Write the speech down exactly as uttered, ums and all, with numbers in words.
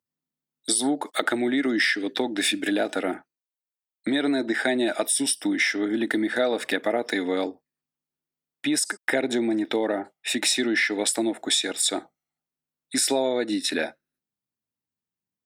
Звук аккумулирующего ток дефибриллятора. Мерное дыхание отсутствующего в Великомихайловке аппарата ИВЛ. Писк кардиомонитора, фиксирующего остановку сердца. И слова водителя.